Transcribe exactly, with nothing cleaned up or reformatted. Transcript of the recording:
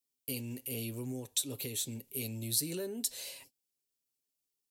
in a remote location in New Zealand.